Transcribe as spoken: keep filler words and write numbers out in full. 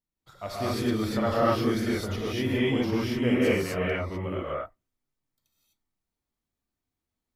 А следовательно, хорошо известно, что чтение не является вариантом выбора.